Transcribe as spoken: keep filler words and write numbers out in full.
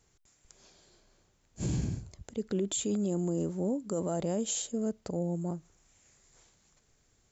приключения моего говорящего тома